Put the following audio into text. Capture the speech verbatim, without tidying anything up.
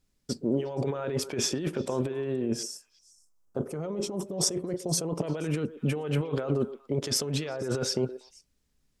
Em alguma área específica, talvez. É porque eu realmente não, não sei como é que funciona o trabalho de, de um advogado em questão de áreas assim.